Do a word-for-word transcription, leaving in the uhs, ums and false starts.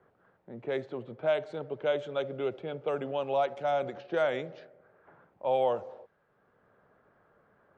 In case there was a tax implication, they could do a ten thirty-one like-kind exchange, or